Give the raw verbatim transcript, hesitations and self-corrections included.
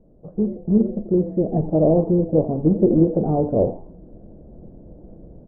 Fryske plysje en foarôfgien troch in wite iepen auto.